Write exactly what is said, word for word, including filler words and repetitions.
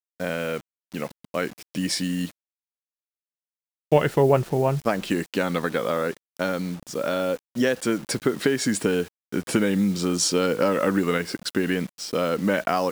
uh, you know, like D C forty-four one forty-one. Thank you. Yeah, I never get that right. And uh, yeah, to to put faces to to names is uh, a, a really nice experience. Uh, met Alex